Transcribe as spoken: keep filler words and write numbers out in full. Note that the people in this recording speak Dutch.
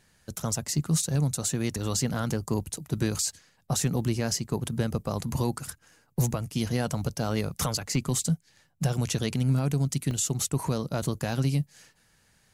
de transactiekosten. Hè? Want zoals je weet, zoals je een aandeel koopt op de beurs, als je een obligatie koopt bij een bepaalde broker of bankier, ja, dan betaal je transactiekosten. Daar moet je rekening mee houden, want die kunnen soms toch wel uit elkaar liggen.